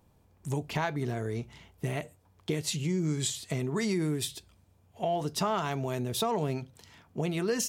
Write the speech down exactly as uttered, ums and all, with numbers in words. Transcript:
vocabulary that gets used and reused all the time when they're soloing. When you listen